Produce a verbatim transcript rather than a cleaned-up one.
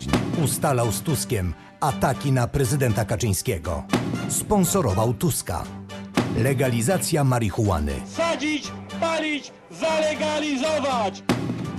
Ustalał z Tuskiem ataki na prezydenta Kaczyńskiego. Sponsorował Tuska. Legalizacja marihuany. Sadzić, palić, zalegalizować!